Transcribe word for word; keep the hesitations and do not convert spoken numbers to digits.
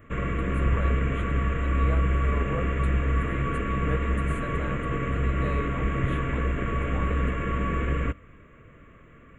It was arranged, and the young girl wrote to agree to be ready to set out on any day on which she might be required.